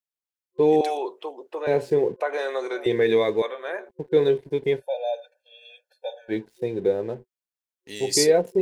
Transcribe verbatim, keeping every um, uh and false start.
Tu, E tu? tu, tu ganhasse um- tá ganhando uma graninha melhor agora, né? Porque eu lembro que tu tinha falado que tu tava meio que sem grana. Porque Isso. assim,